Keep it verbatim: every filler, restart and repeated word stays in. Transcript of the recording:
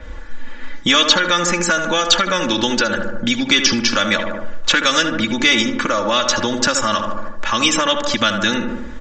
이어 철강 생산과 철강 노동자는 미국에 중출하며 철강은 미국의 인프라와 자동차 산업, 방위산업 기반 등